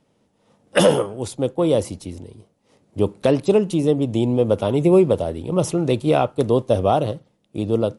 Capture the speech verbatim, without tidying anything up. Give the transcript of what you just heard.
उसमें कोई ऐसी चीज़ नहीं है। जो कल्चरल चीज़ें भी दीन में बतानी थी वही बता दी हैं। मसलन देखिए, आपके दो त्यौहार हैं, ईद उल